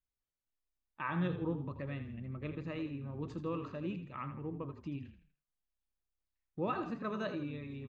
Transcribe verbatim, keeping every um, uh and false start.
عن اوروبا كمان، يعني المجال بتاعي موجود في دول الخليج عن اوروبا بكتير. وهو على فكره بدأ ي-